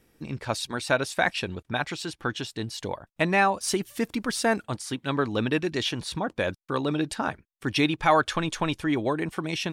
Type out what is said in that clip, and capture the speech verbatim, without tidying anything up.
in customer satisfaction with mattresses purchased in-store. And now, save fifty percent on Sleep Number limited edition smart beds for a limited time. For J D Power twenty twenty-three award information,